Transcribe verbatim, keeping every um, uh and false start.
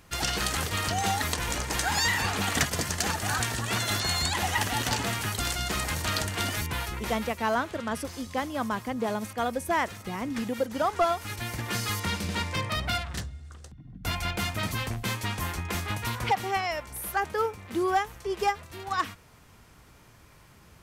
Ikan cakalang termasuk ikan yang makan dalam skala besar dan hidup bergerombol. Hep hep, satu, dua, tiga, wah!